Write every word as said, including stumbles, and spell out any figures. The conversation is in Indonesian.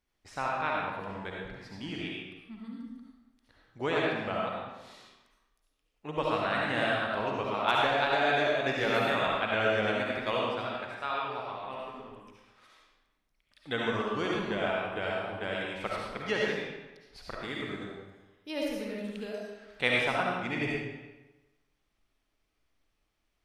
Misalkan aku pribadi pergi sendiri, mm-hmm. gue yakin banget lu bakal nanya atau lu bakal ada ada ada ada jalannya lah, ada jalannya ketika lo misalkan kasih tahu apa apa lu. Dan menurut gue itu udah udah udah universal kerja sih, seperti itu gitu. Iya sih benar juga. Kayak misalkan gini deh.